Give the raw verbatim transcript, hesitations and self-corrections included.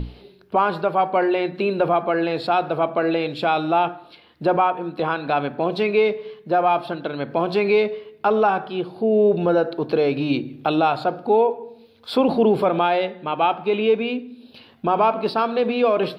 पाँच दफ़ा पढ़ लें, तीन दफ़ा पढ़ लें, सात दफ़ा पढ़ लें। इंशाअल्लाह जब आप इम्तिहान गाह में पहुँचेंगे, जब आप सेंटर में पहुँचेंगे, अल्लाह की खूब मदद उतरेगी। अल्लाह सबको सुरखुरू फरमाए, माँ बाप के लिए भी, माँ बाप के सामने भी और